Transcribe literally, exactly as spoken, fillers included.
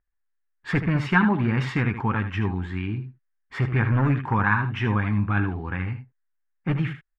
Se pensiamo di essere coraggiosi, se per noi il coraggio è un valore, è difficile